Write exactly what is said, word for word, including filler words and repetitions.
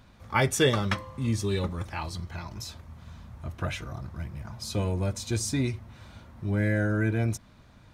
I'd say I'm easily over a thousand pounds of pressure on it right now. So let's just see where it ends.